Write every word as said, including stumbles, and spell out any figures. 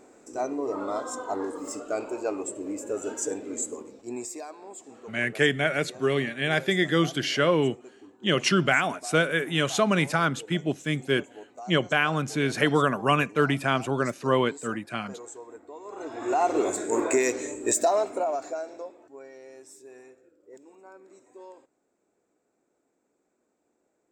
dando además a los visitantes y a los turistas del centro histórico. Iniciamos junto Man, Caden, that, that's brilliant. And I think it goes to show, you know, true balance. That, you know, so many times people think that, you know, balance is, hey, we're going to run it thirty times, we're going to throw it thirty times. Porque estaban trabajando pues en un ámbito